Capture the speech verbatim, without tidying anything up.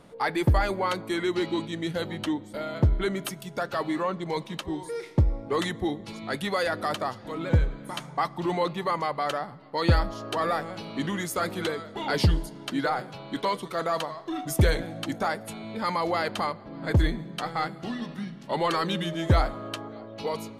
I dey find one kele wey go give me heavy dose. Uh, Play me tiki-taka, we run the monkey pose. Doggy pose, I give her yakata. Bakurumo give her mabara. Oya, walai, he do this stanky leg. I shoot, he die, he turn to cadaver. This gang, he tight, he hammer where I palm. I drink, I hide. Who you be? I'm on a me be the guy. But